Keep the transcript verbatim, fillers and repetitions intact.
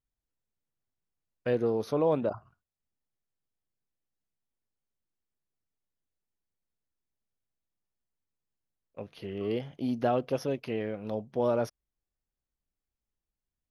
Pero solo Honda. Ok. Y dado el caso de que no podrás.